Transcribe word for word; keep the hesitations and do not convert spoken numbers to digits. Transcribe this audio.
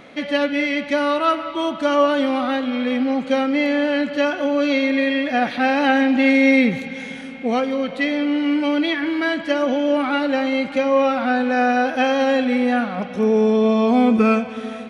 يجتبيك ربك ويعلمك من تأويل الأحاديث ويتم نعمته عليك وعلى آل يعقوب